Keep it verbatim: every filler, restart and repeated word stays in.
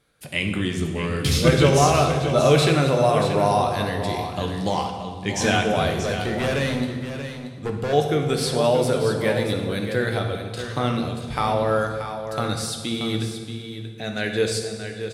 Angry is the word. There's a lot of, the ocean has a lot of raw energy. A lot. Exactly. Like you're getting, the bulk of the swells that we're getting in winter have a ton of power, ton of speed, and they're just, and they're just